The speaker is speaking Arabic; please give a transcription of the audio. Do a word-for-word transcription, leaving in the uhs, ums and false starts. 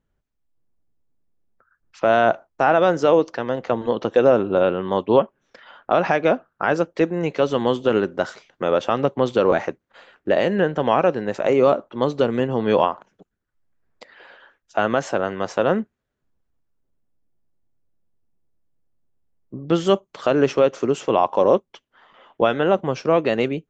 فتعالى بقى نزود كمان كام نقطة كده لل- للموضوع. اول حاجه عايزك تبني كذا مصدر للدخل، ما يبقاش عندك مصدر واحد، لان انت معرض ان في اي وقت مصدر منهم يقع. فمثلا مثلا بالظبط خلي شويه فلوس في العقارات، واعمل لك مشروع جانبي